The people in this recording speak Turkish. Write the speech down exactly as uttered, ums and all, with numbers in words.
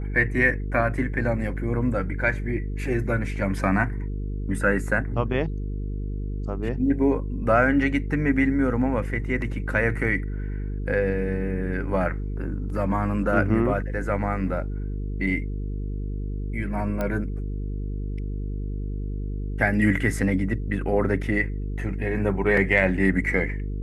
Fethiye tatil planı yapıyorum da birkaç bir şey danışacağım sana. Müsaitsen. Tabii. Tabii. Şimdi bu daha önce gittim mi bilmiyorum ama Fethiye'deki Kayaköy eee, var. Hı Zamanında hı. mübadele zamanında bir Yunanların kendi ülkesine gidip biz oradaki Türklerin de buraya geldiği bir köy.